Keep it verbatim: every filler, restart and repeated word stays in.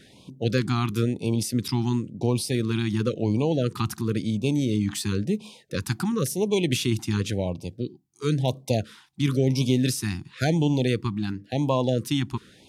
Odegaard'ın, Emil Smith-Rowe'un gol sayıları ya da oyuna olan katkıları iyiden iyiye yükseldi. Ya, takımın aslında böyle bir şeye ihtiyacı vardı. Bu ön hatta bir golcü gelirse hem bunları yapabilen hem bağlantıyı yapıp